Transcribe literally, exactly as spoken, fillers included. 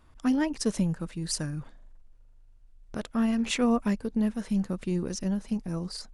I like to think of you so, but I am sure I could never think of you as anything else